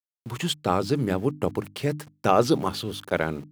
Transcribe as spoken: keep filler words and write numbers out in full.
بہٕ چھس تازٕ میوٕ ٹۄبر کھیتھ تازٕ محسوس کران۔